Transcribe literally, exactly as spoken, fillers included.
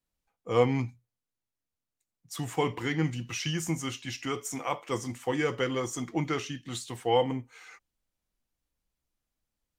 ähm, zu vollbringen. Die beschießen sich, die stürzen ab, da sind Feuerbälle, es sind unterschiedlichste Formen.